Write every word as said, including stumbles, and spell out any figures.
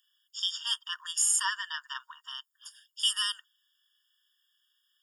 He hit at least seven of them with it. He then